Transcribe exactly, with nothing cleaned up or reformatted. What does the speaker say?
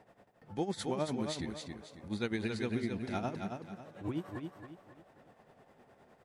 Bonsoir, monsieur. Vous avez réservé une table? Oui, oui, oui.